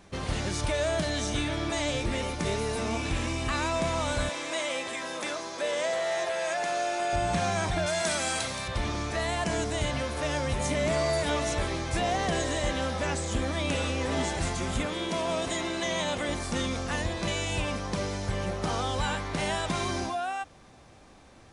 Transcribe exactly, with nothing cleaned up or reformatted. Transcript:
As good as you make me feel, I wanna make you feel better. Better than your fairy tales, better than your best dreams. You're more than everything I need. You're all I ever want.